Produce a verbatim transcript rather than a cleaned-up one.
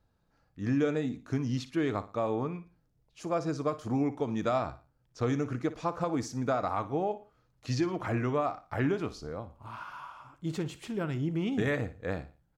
일 년에 근 이십 조에 가까운 추가 세수가 들어올 겁니다. 저희는 그렇게 파악하고 있습니다. 라고 기재부 관료가 알려줬어요. 아, 이천십칠 년에 이미? 예, 예.